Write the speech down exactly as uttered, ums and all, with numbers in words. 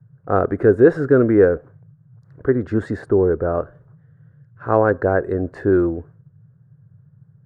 uh, because this is going to be a pretty juicy story about how I got into